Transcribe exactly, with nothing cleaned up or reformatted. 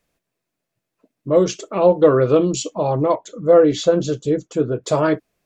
Most algorithms are not very sensitive to the type